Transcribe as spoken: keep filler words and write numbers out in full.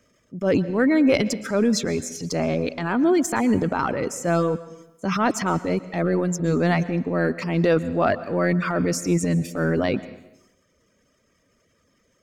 But we're going to get into produce rates today, and I'm really excited about it. So it's a hot topic. Everyone's moving. I think we're kind of what, we're in harvest season for like